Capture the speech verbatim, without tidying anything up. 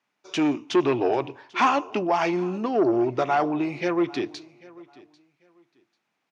to, to the Lord, how do I know that I will inherit it?